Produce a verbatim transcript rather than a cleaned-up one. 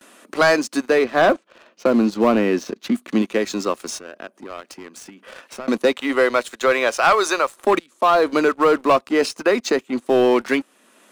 plans did they have? Simon Zwane is Chief Communications Officer at the R T M C. Simon, thank you very much for joining us. I was in a forty-five minute roadblock yesterday checking for drink